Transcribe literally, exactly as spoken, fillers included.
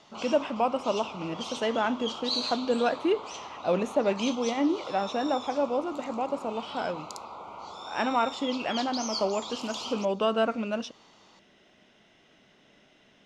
كده باحب اقعد اصلحهم، يعني لسه سايبه عندي الخيط لحد دلوقتي او لسه باجيبه يعني، عشان لو حاجه باظت باحب اقعد اصلحها قوي. انا ما اعرفش ليه للامانه انا ما طورتش نفسي في الموضوع ده، رغم ان انا